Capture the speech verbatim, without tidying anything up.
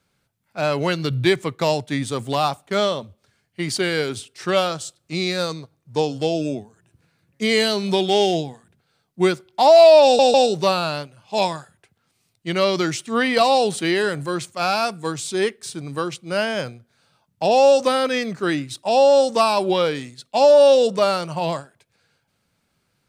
uh, when the difficulties of life come. He says, trust in the Lord, in the Lord, with all thine heart. You know, there's three alls here in verse five, verse six, and verse nine. All thine increase, all thy ways, all thine heart.